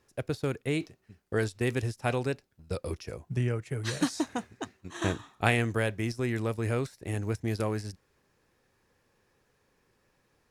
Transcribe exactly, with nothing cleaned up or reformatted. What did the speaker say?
episode eight, or as David has titled it, The Ocho. The Ocho, yes. I am Brad Beasley, your lovely host, and with me as always is